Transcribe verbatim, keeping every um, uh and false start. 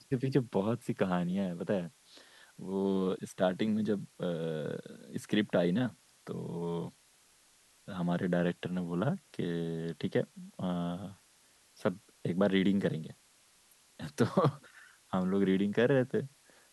इसके पीछे बहुत सी कहानियाँ हैं, पता है? वो स्टार्टिंग में जब अ, स्क्रिप्ट आई ना, तो हमारे डायरेक्टर ने बोला कि ठीक है, अ, सब एक बार रीडिंग करेंगे। तो हम लोग रीडिंग कर रहे थे,